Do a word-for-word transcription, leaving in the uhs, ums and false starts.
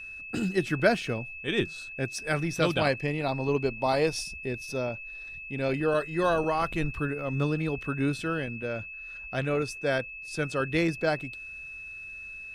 it's your best show. It is. It's at least that's no my doubt. opinion. I'm a little bit biased. It's uh, you know, you're our, you're our rockin' pro- a millennial producer, and uh, I noticed that since our days back.